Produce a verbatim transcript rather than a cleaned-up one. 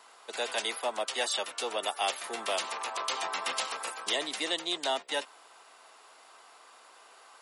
Ka kanefa mampiasa fitaovana arifomba. Ny any ivelany na